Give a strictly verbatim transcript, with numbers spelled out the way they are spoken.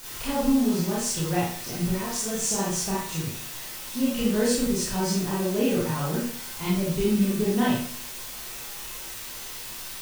Calhoun was less direct and perhaps less satisfactory. He had conversed with his cousin at a later hour and had bidden him good night.